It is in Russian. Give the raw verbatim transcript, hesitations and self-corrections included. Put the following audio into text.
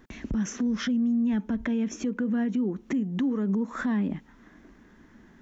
Послушай меня, пока я все говорю, ты дура глухая.